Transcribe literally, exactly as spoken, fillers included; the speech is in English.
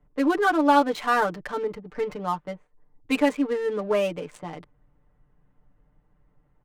They would not allow the child to come into the printing office, because he was in the way, they said.